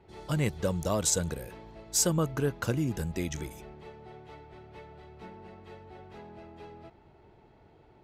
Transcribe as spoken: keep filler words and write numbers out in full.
અને દમદાર સંગ્રહ સમગ્ર ખલીલ ધનતેજવી।